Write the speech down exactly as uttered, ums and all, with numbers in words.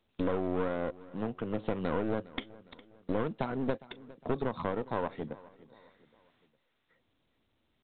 لو ممكن مثلا اقول لك، لو انت عندك قدرة خارقة واحدة